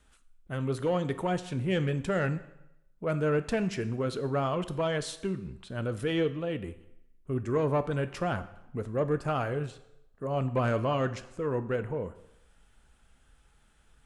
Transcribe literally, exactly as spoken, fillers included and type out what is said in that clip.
and was going to question him in turn, when their attention was aroused by a student and a veiled lady, who drove up in a trap with rubber tires, drawn by a large thoroughbred horse.